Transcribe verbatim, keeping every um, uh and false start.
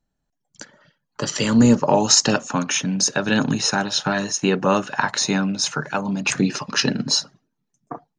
The family of all step functions evidently satisfies the above axioms for elementary functions.